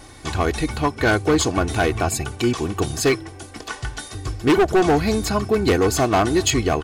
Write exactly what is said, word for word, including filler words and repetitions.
台 TikTok 嘅歸屬問題達成基本共識。美國國務卿參觀耶路撒冷一處由